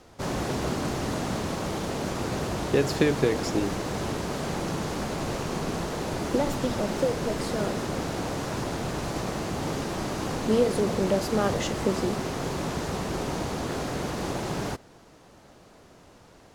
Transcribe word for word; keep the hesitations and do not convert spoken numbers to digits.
Jetzt Philpexen. Lass dich auf Philpex hören. Wir suchen das Magische für sie.